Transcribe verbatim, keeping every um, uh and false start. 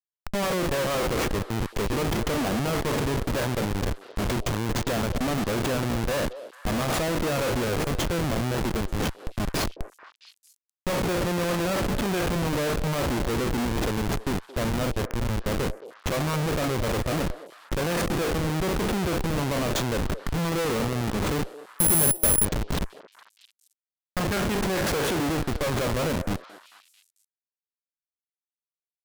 대화를 이건 직접 만날 것으로 기대한답니다. 아직 정해지지 않았지만 멀지 않은데 아마 사우디아라비아에서 처음 만나게 될 것입니다. 트럼프 대통령이나 푸틴 대통령과의 통화 비서도 분위기적인 것도 있다는 대통령과도 전화회담을 받았다면 젤렌스키 대통령도 푸틴 대통령과 마침내 통화를 여는 것을 확인했다고 했습니다. 한편 피트넥스에서 미국 국방장관은